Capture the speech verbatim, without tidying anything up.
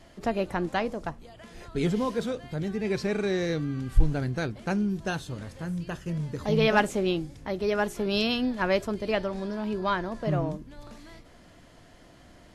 O sea, que cantar y tocar. Pero yo supongo que eso también tiene que ser eh, fundamental. Tantas horas, tanta gente junta. Hay que llevarse bien, hay que llevarse bien. A ver, tontería, todo el mundo no es igual, ¿no? Pero... Uh-huh.